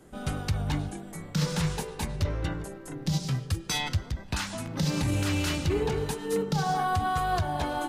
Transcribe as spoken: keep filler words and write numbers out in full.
With you by